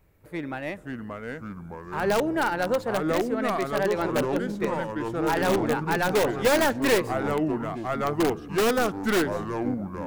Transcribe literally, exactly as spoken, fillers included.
Filman, ¿eh? Filman, ¿eh? A la una, a las dos, a las tres se van a empezar a levantar todos ustedes. A la una, a las dos y a las tres. A la una, a las dos y a las tres. A la una.